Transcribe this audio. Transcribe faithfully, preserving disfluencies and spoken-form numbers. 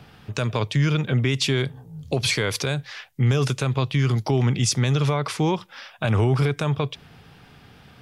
temperaturen een beetje opschuift. Hè. Milde temperaturen komen iets minder vaak voor en hogere temperaturen